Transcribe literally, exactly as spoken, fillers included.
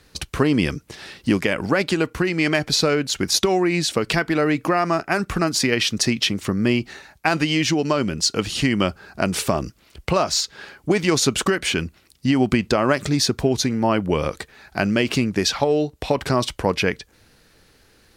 Premium. You'll get regular premium episodes with stories, vocabulary, grammar and pronunciation teaching from me and the usual moments of humour and fun. Plus, with your subscription, you will be directly supporting my work and making this whole podcast project